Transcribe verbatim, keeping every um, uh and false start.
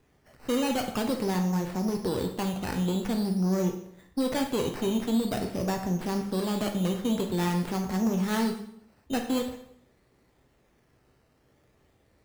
Số lao động có việc làm ngoài sáu mươi tuổi tăng khoảng bốn trăm nghìn người. Người cao tuổi chiếm chín mươi bảy phẩy ba phần trăm số lao động mới xin việc làm trong tháng mười hai. Đặc biệt,